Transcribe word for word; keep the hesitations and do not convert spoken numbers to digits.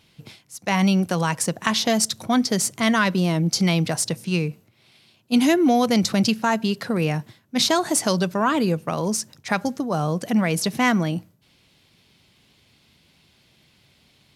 spanning the likes of Ashurst, Qantas and I B M to name just a few. In her more than twenty-five year career, Michelle has held a variety of roles, travelled the world and raised a family.